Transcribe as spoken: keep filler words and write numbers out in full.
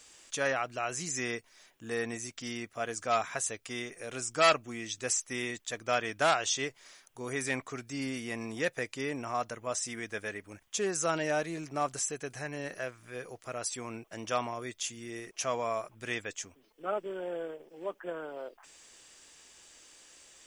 جای عبدالعزیز لنزیکی پارێزگا حەسەکێ ڕزگار بوویش دەستێ چەکدارێ داعشێ گۆ هێزên کوردî yên yepekê niha derbasî wê deverê bûn. Çi zaneyarî li nav destê te de hene ev operasyon encama wê çi yê çawa birêve çû? Navê wek